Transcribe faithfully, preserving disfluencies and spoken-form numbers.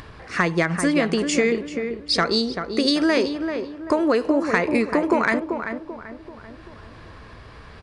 海洋资源地区。小一，第一类，公维护海域公共安。